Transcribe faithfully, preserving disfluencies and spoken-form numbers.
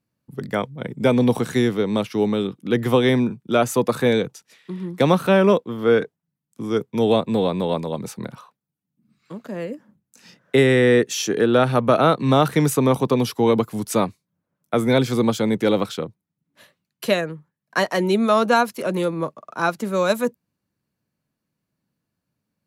וגם העידן הנוכחי, ומה שהוא אומר לגברים לעשות אחרת. Mm-hmm. גם אחראי לו, וזה נורא, נורא, נורא, נורא משמח. אוקיי. Okay. שאלה הבאה, מה הכי משמח אותנו שקורה בקבוצה? אז נראה לי שזה מה שעניתי עליו עכשיו. כן. אני מאוד אהבתי, אני אהבתי ואוהבת